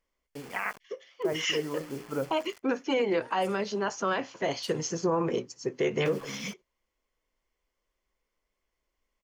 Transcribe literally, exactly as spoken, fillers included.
É, meu filho, a imaginação é fértil nesses momentos, entendeu?